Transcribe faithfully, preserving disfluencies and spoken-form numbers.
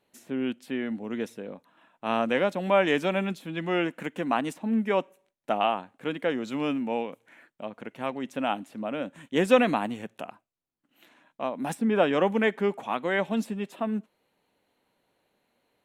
있을지 모르겠어요. 아, 내가 정말 예전에는 주님을 그렇게 많이 섬겼다. 그러니까 요즘은 뭐 어, 그렇게 하고 있지는 않지만은 예전에 많이 했다. 어, 맞습니다. 여러분의 그 과거의 헌신이 참